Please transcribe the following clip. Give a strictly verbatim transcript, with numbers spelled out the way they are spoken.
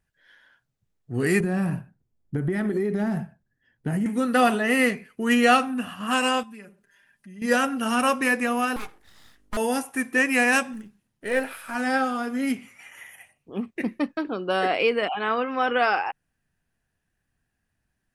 وايه ده؟ ده بيعمل ايه ده؟ ده هيجيب جون ده ولا ايه؟ ويا نهار ابيض! يا نهار ابيض يا ولد! بوظت الدنيا يا ابني! ايه الحلاوه دي؟ ده ايه ده؟ انا اول مرة